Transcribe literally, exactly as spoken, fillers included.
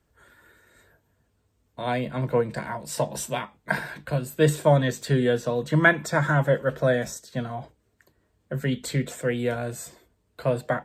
I am going to outsource that because this phone is two years old. You're meant to have it replaced, you know, every two to three years because back